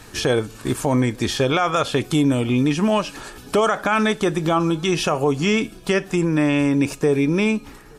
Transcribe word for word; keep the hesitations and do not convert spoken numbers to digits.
Ξέρετε, η φωνή της Ελλάδας, εκεί είναι ο ελληνισμός. Τώρα κάνε και την κανονική εισαγωγή και την ε, νυχτερινή